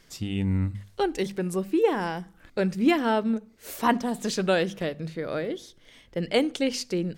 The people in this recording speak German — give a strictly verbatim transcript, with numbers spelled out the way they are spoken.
Tien. Und ich bin Sophia. Und wir haben fantastische Neuigkeiten für euch. Denn endlich stehen